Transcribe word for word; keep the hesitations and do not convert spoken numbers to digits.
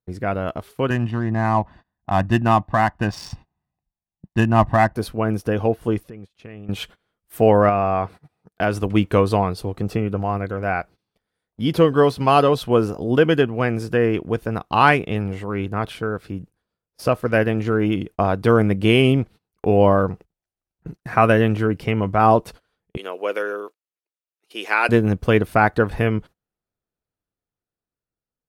He's got a, a foot injury now. Uh, did not practice. Did not practice Wednesday. Hopefully things change for uh, as the week goes on. So we'll continue to monitor that. Yetur Gross-Matos was limited Wednesday with an eye injury. Not sure if he suffered that injury uh, during the game or how that injury came about. You know, whether he had it and it played a factor of him